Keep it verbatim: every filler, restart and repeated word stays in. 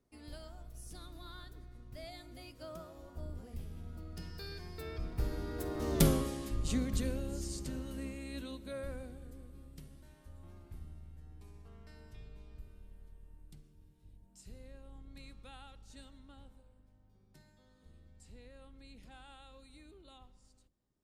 You love someone, then they go away. You're just a little girl. Tell me about your mother. Tell me how you lost